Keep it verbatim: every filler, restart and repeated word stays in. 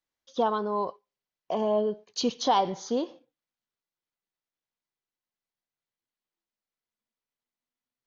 Si chiamano eh, circensi?